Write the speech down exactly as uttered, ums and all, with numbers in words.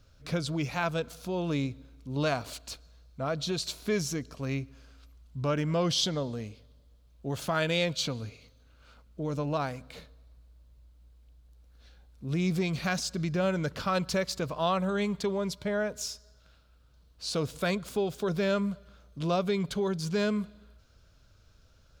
because we haven't fully left, not just physically, but emotionally or financially or the like. Leaving has to be done in the context of honoring to one's parents, so thankful for them, loving towards them.